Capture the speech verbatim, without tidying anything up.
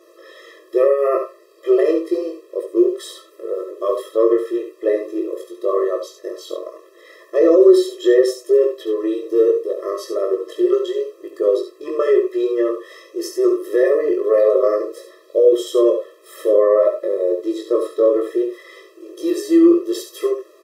There are plenty of books uh, about photography, plenty of tutorials, and so on. I always suggest uh, to read uh, the Unslathered trilogy, because in my opinion it's still very relevant also for uh, uh, digital photography. It gives you the, stru